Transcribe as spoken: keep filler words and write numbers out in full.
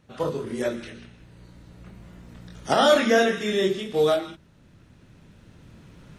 അപ്പുറത്തൊരു റിയാലിറ്റി ഉണ്ട്. ആ റിയാലിറ്റിയിലേക്ക് പോകാൻ